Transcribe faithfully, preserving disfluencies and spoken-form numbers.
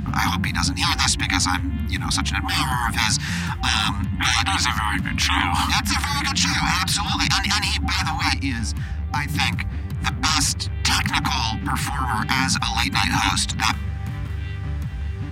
I hope he doesn't hear this because I'm, you know, such an admirer of his. Um, it is a very good show. It's a very good show, absolutely. And, and he, by the way, is, I think, the best technical performer as a late-night host that